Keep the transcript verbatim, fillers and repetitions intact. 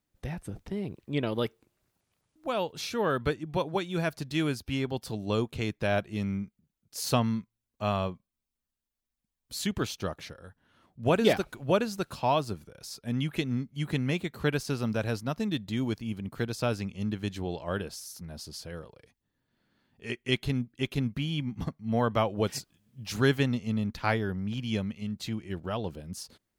that's a thing. You know, like... Well, sure, but but what you have to do is be able to locate that in some uh, superstructure. What is yeah. the what is the cause of this? And you can you can make a criticism that has nothing to do with even criticizing individual artists necessarily. It it can it can be more about what's driven an entire medium into irrelevance.